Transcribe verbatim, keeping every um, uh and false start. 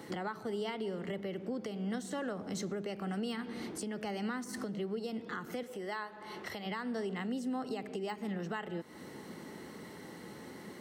trabajo diario repercuten no solo en su propia economía, sino que además contribuyen a hacer ciudad, generando dinamismo y actividad en los barrios.